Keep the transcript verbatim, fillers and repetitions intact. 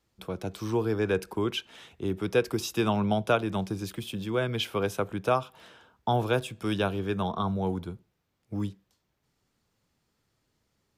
Toi, tu as toujours rêvé d'être coach et peut-être que si tu es dans le mental et dans tes excuses, tu dis « ouais, mais je ferai ça plus tard », en vrai, tu peux y arriver dans un mois ou deux. Oui.